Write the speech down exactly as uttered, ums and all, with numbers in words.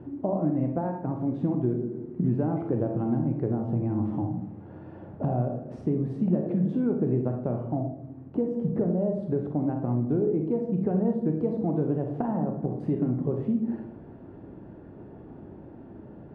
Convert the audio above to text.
a un impact en fonction de l'usage que l'apprenant et que l'enseignant en font. Euh, c'est aussi la culture que les acteurs ont. Qu'est-ce qu'ils connaissent de ce qu'on attend d'eux et qu'est-ce qu'ils connaissent de qu'est-ce qu'on devrait faire pour tirer un profit